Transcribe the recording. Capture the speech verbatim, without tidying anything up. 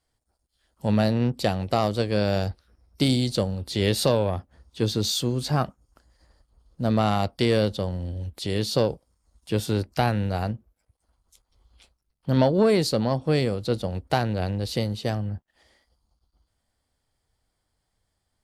我们讲到这个第一种接受啊，就是舒畅。那么第二种接受就是淡然。那么为什么会有这种淡然的现象呢？